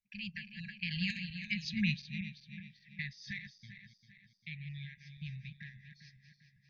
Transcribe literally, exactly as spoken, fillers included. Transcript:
escrita por Elliott Smith. ¿Qué es esto en las invitadas?